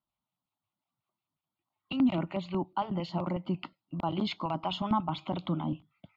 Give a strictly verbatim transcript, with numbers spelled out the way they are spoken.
Inork ez du aldez aurretik balizko batasuna baztertu nahi.